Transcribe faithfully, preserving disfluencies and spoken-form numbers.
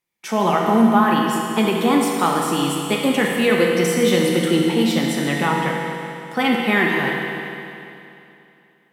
control our own bodies, and against policies that interfere with decisions between patients and their doctor. Planned Parenthood